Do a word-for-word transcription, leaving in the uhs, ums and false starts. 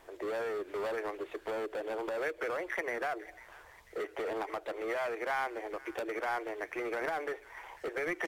cantidad de lugares donde se puede tener un bebé, pero en general, este, en las maternidades grandes, en los hospitales grandes, en las clínicas grandes, el bebé